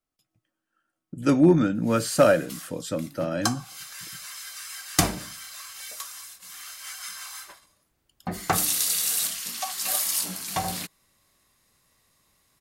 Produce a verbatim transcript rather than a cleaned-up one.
The woman was silent for some time.